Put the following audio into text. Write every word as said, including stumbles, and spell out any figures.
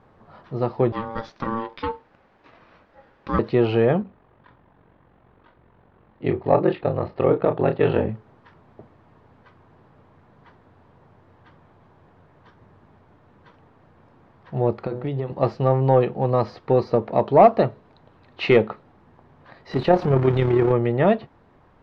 Заходим в настройки, платежи и вкладочка настройка платежей. Вот, как видим, основной у нас способ оплаты чек. Сейчас мы будем его менять